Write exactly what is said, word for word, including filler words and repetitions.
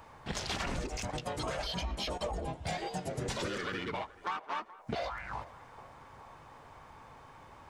Ready to